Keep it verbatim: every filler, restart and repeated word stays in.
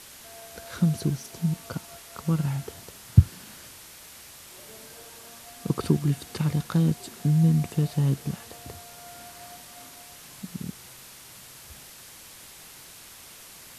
خمسة وستين أكبر عدد. اكتب لي في التعليقات من فات هذا العدد.